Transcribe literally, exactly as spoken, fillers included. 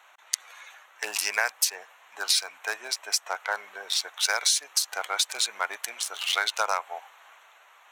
El llinatge dels Centelles destacà en els exèrcits terrestres i marítims dels reis d'Aragó.